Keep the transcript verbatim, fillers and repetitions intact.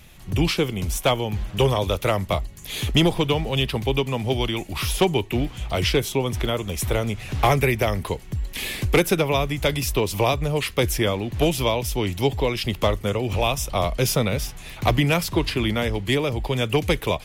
duševným stavom Donalda Trumpa. Mimochodom, o niečom podobnom hovoril už v sobotu aj šéf Slovenskej národnej strany Andrej Danko. Predseda vlády takisto z vládneho špeciálu pozval svojich dvoch koaličných partnerov Hlas a es en es, aby naskočili na jeho bieleho koňa do pekla